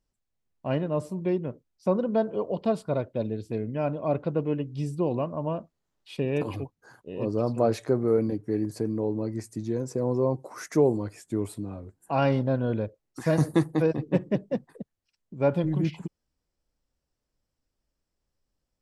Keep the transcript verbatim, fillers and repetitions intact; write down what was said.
Aynen, asıl beyin o. Sanırım ben o o tarz karakterleri seviyorum. Yani arkada böyle gizli olan ama şeye Tamam. çok e, O zaman etkisi olan. başka bir örnek vereyim senin olmak isteyeceğin. Sen o zaman kuşçu olmak istiyorsun abi. Aynen öyle. Sen, sen zaten Bir, bir kuş